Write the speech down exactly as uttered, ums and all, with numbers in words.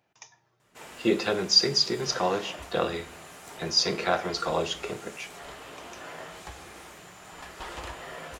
He attended Saint Stephen's College, Delhi, and Saint Catherine's College, Cambridge.